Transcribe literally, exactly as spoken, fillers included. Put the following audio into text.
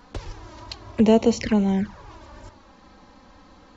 дата страна